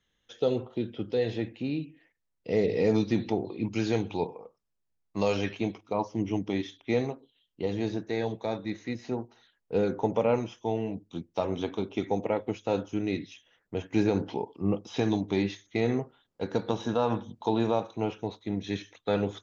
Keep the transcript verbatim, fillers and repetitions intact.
questão que tu tens aqui é, é do tipo, e por exemplo, nós aqui em Portugal somos um país pequeno e às vezes até é um bocado difícil eh, compararmos com, porque estarmos aqui a comparar com os Estados Unidos. Mas, por exemplo, no- sendo um país pequeno, a capacidade de qualidade que nós conseguimos exportar no